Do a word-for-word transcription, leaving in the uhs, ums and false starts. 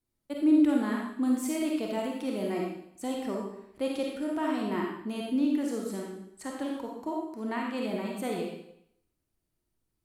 बेडमिन्टना मोनसे रेकेटारि गेलेनाय जायखौ रेकेटफोर बाहायना नेटनि गोजौजों शाटोलककखौ बुना गेलेनाय जायो।